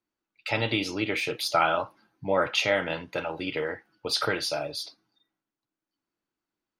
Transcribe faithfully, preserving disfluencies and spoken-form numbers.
Kennedy's leadership style, more a chairman than a leader, was criticized.